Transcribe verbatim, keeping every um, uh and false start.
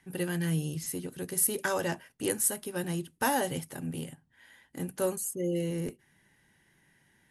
Siempre van a ir, sí, yo creo que sí. Ahora, piensa que van a ir padres también. Entonces,